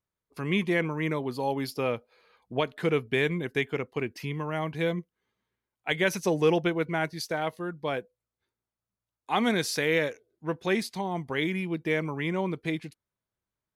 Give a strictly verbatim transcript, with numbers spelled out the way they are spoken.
for me, Dan Marino was always the what could have been if they could have put a team around him. I guess it's a little bit with Matthew Stafford, but I'm going to say it. Replace Tom Brady with Dan Marino, and the Patriots